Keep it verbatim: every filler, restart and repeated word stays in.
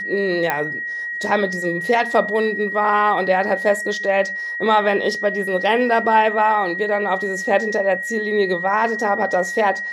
mh, ja, total mit diesem Pferd verbunden war. Und er hat halt festgestellt, immer wenn ich bei diesen Rennen dabei war und wir dann auf dieses Pferd hinter der Ziellinie gewartet haben, hat das Pferd